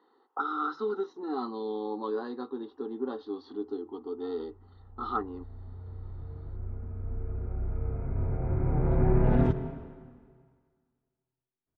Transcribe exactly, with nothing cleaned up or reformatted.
ああ、そうですね。あの、ま、大学で一人暮らしをするということで、母に